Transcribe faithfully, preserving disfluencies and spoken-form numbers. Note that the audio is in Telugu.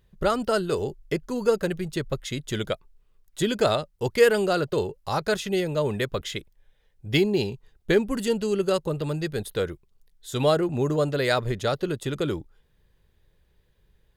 ప్రాంతాల్లో ఎక్కువగా కనిపించే పక్షి చిలుక. చిలుక ఒకే రంగాలతో ఆకర్షణీయంగా ఉండే పక్షి. దీన్ని పెంపుడు జంతువులుగా కొంతమంది పెంచుతారు. సుమారు మూడు వందల యాభై జాతుల చిలుకలు